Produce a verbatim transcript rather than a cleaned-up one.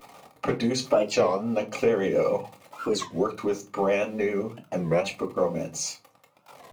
Produced by John Naclerio, who has worked with Brand New and Matchbook Romance.